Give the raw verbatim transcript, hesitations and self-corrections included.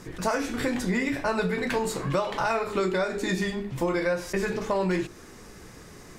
Het huisje begint er hier aan de binnenkant wel aardig leuk uit te zien. Voor de rest is het nog wel een beetje